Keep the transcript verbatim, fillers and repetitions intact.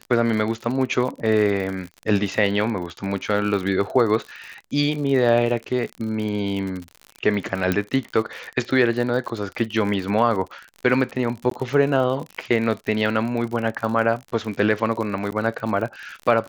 Pues a mí me gusta mucho em, el diseño, me gusta mucho los videojuegos y mi idea era que mi, que mi canal de TikTok estuviera lleno de cosas que yo mismo hago, pero me tenía un poco frenado que no tenía una muy buena cámara, pues un teléfono con una muy buena cámara para